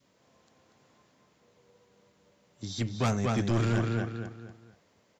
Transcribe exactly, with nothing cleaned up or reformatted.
ебаный ты дурак